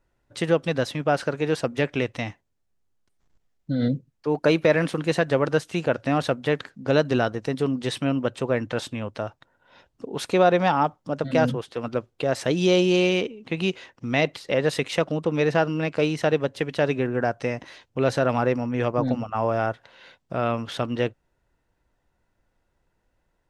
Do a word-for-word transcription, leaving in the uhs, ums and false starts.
बच्चे जो अपने दसवीं पास करके जो सब्जेक्ट लेते हैं, हम्म। तो कई पेरेंट्स उनके साथ ज़बरदस्ती करते हैं और सब्जेक्ट गलत दिला देते हैं जो जिसमें उन बच्चों का इंटरेस्ट नहीं होता। तो उसके बारे में आप मतलब क्या हम्म। सोचते हो, मतलब क्या सही है ये? क्योंकि मैं एज अ शिक्षक हूँ, तो मेरे साथ में कई सारे बच्चे बेचारे गिड़गिड़ाते हैं, बोला सर हमारे मम्मी पापा को हम्म। मनाओ यार, सब्जेक्ट